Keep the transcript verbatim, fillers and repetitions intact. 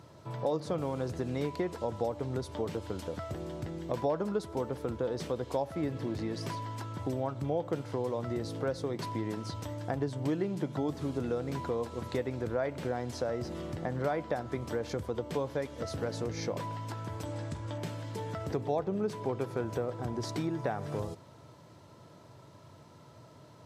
also known as the naked or bottomless portafilter. A bottomless portafilter is for the coffee enthusiasts who want more control on the espresso experience and is willing to go through the learning curve of getting the right grind size and right tamping pressure for the perfect espresso shot. The bottomless portafilter and the steel tamper